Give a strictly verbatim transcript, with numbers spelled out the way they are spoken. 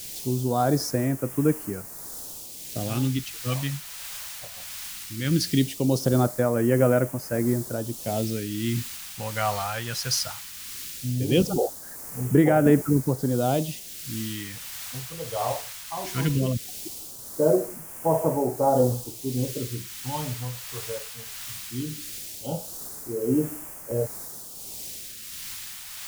O usuário senta, tudo aqui, ó. Tá lá no GitHub. O mesmo script que eu mostrei na tela aí, a galera consegue entrar de casa aí, logar lá e acessar. Beleza? Muito bom. Obrigado aí pela oportunidade. E... Muito legal. Show de bola. Espero que possa voltar aí no futuro em outras edições, outros projetos nesse sentido, né? E aí, é...